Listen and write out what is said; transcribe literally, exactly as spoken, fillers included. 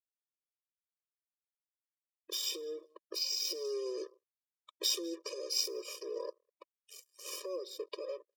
师是师德是佛 ，first